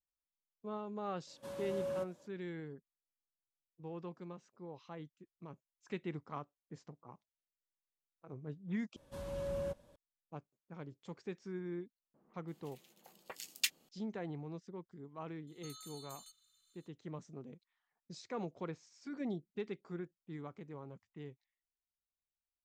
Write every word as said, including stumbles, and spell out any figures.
まあまあ、疾病に関する防毒マスクを履いて、まあ、つけてるかですとか、あの、まあ、有機、あ、やはり直接嗅ぐと人体にものすごく悪い影響が出てきますので、しかもこれすぐに出てくるっていうわけではなくて、